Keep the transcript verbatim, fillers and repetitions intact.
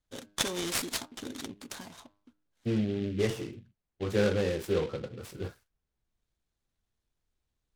的就业市场就已经不太好。嗯，也许我觉得那也是有可能的事。